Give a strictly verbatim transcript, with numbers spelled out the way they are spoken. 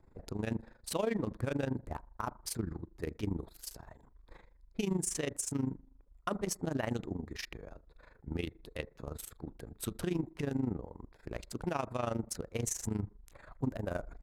sollen und können der absolute Genuss sein. Hinsetzen, am besten allein und ungestört, mit etwas Gutem zu trinken und vielleicht zu knabbern, zu essen und einer